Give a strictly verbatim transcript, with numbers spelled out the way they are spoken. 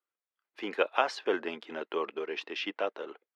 fiindcă astfel de închinători dorește și Tatăl.